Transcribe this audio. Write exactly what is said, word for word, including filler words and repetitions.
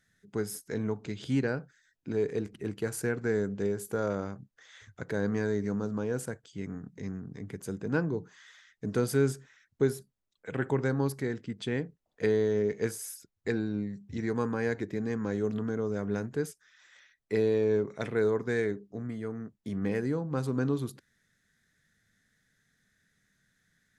pues en lo que gira le- el, el quehacer de, de esta Academia de Idiomas Mayas aquí en, en, en Quetzaltenango. Entonces, pues recordemos que el quiché eh, es el idioma maya que tiene mayor número de hablantes, eh, alrededor de un millón y medio, más o menos.